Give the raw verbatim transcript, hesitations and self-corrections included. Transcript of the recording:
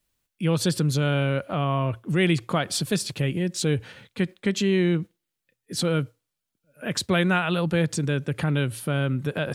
your systems are are really quite sophisticated. So could could you sort of explain that a little bit, and the the kind of um, the, uh,